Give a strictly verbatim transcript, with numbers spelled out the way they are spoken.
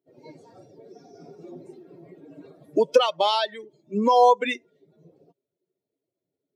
o trabalho nobre